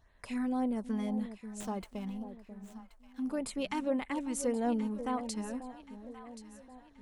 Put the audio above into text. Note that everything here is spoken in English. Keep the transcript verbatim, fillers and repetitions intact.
Caroline Evelyn, sighed Fanny. I'm going to be ever and ever so lonely without her.